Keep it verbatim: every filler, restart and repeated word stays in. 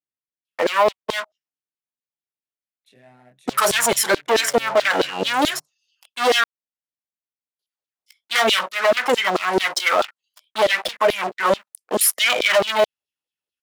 cosas estructuras como para los niños y, y había un programa que se llamaba La Lleva y era que por ejemplo usted era un